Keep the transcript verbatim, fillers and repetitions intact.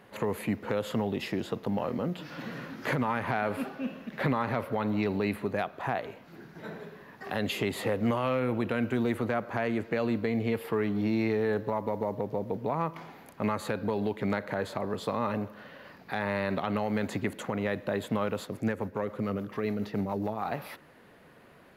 through a few personal issues at the moment. Can I have, can I have one year leave without pay? And she said, no, we don't do leave without pay. You've barely been here for a year, blah, blah, blah, blah, blah, blah, blah. And I said, well, look, in that case, I resign. And I know I'm meant to give twenty-eight days notice. I've never broken an agreement in my life.